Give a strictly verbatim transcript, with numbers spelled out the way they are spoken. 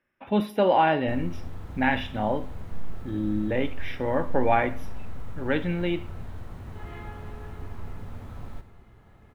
Postal Islands National Lakeshore provides regionally